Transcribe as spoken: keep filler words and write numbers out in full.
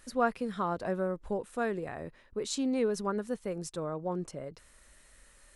was working hard over a portfolio, which she knew was one of the things Dora wanted.